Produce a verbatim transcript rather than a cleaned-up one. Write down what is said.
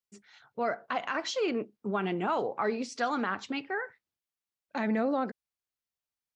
Or I actually want to know, are you still a matchmaker? I'm no longer